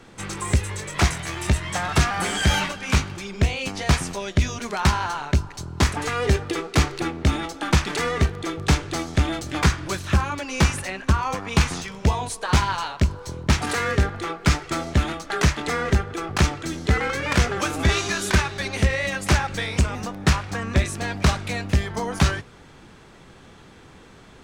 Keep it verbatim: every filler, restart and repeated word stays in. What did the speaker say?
We made just for you to rock. With harmonies and R and B's, you won't stop. With fingers snapping, hands snapping, basement plucking, keyboards.